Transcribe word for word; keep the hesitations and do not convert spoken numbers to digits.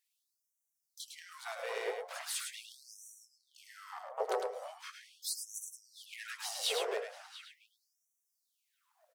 Vous avez pris suivi en tant que groupe une acquisition.